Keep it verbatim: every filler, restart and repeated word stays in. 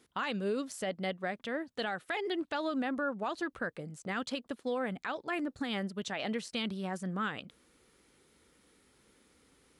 I move, said Ned Rector, that our friend and fellow member Walter Perkins now take the floor and outline the plans which I understand he has in mind.